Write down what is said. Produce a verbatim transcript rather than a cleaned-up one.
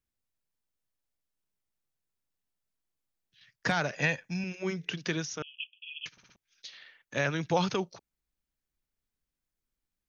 Cara, é muito interessante. É, não importa o